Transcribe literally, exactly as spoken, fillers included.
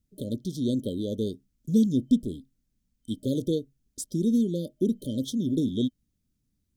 Connect ചെയ്യാൻ കഴിയാതെ ഞാൻ ഞെട്ടിപ്പോയി. ഇക്കാലത്ത് സ്ഥിരതയുള്ള ഒരു കണക്ഷൻ ഇവിടെ ഇല്ലല്ലോ.